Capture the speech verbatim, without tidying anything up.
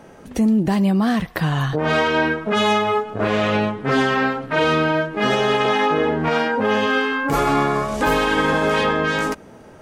In Danimarca.